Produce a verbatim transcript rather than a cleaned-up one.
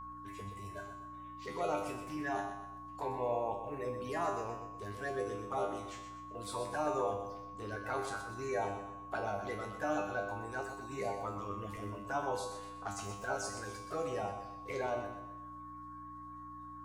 Argentina. Llegó a la Argentina como un enviado del Rebbe de Lubavitch, un soldado de la causa judía para levantar la comunidad judía. Cuando nos remontamos hacia atrás en la historia, eran